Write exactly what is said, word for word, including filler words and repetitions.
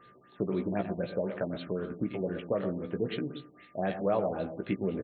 so that we can have the best outcomes for the people that are struggling with addiction, as well as the people in the